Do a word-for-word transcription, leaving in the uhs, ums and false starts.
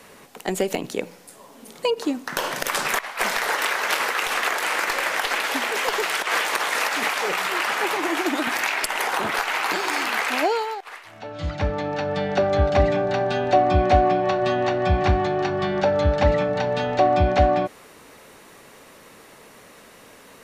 and say thank you. Thank you.